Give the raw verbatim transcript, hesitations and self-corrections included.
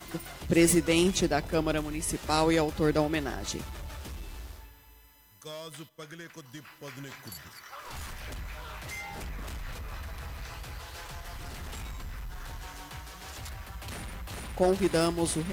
presidente da Câmara Municipal e autor da homenagem. Convidamos o